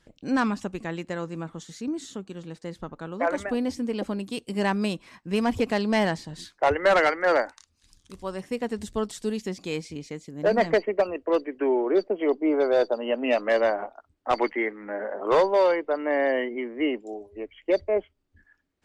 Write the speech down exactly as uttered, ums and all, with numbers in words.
Να μας τα πει καλύτερα ο Δήμαρχος της Ήμισης, ο κύριος Λευτέρης Παπακαλοδούκας, που είναι στην τηλεφωνική γραμμή. Δήμαρχε, καλημέρα σας. Καλημέρα, καλημέρα. Υποδεχθήκατε τους πρώτους τουρίστες και εσείς, έτσι δεν είναι? Χθες ήταν οι πρώτοι τουρίστες, οι οποίοι βέβαια ήταν για μία μέρα από την Ρόδο. Ήταν οι δύο που οι επισκέπτες.